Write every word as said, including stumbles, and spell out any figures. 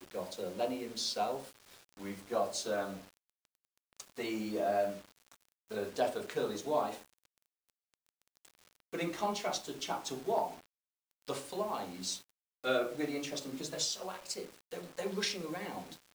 We've got uh, Lenny himself. We've got um, the, um, the death of Curly's wife. But in contrast to chapter one, the flies are really interesting because they're so active. They're, they're rushing around.